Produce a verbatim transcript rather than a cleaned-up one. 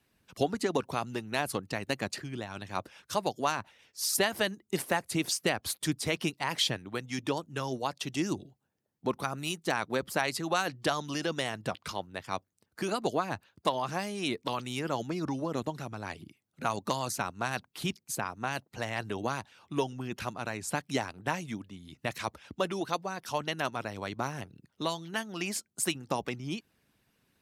ผมไปเจอบทความหนึ่งน่าสนใจตั้งแต่ชื่อแล้วนะครับเขาบอกว่า seven effective steps to taking action when you don't know what to do บทความนี้จากเว็บไซต์ชื่อว่า dumb little man dot com นะครับคือเขาบอกว่าต่อให้ตอนนี้เราไม่รู้ว่าเราต้องทำอะไรเราก็สามารถคิดสามารถแพลนหรือว่าลงมือทำอะไรสักอย่างได้อยู่ดีนะครับมาดูครับว่าเขาแนะนำอะไรไว้บ้างลองนั่งลิสต์สิ่งต่อไปนี้